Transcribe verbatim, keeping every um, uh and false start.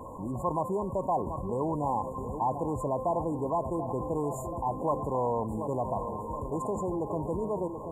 Información total de una a tres de la tarde y debate de tres a cuatro de la tarde. Este es el contenido de...